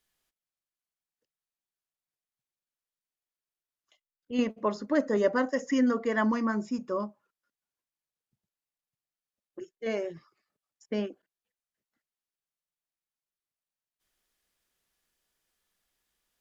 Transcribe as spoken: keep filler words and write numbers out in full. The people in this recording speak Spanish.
Y por supuesto, y aparte siendo que era muy mansito, ¿viste? Sí,